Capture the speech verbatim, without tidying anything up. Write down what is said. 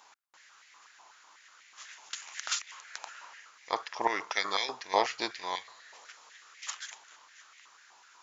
открой канал дважды два